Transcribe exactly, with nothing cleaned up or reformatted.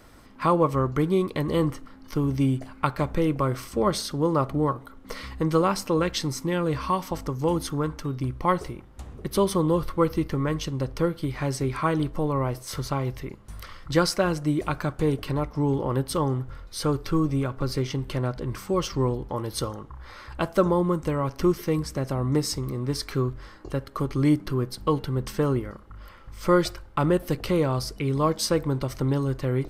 However, bringing an end to the A K P by force will not work. In the last elections, nearly half of the votes went to the party. It's also noteworthy to mention that Turkey has a highly polarized society. Just as the A K P cannot rule on its own, so too the opposition cannot enforce rule on its own. At the moment, there are two things that are missing in this coup that could lead to its ultimate failure. First, amid the chaos, a large segment of the military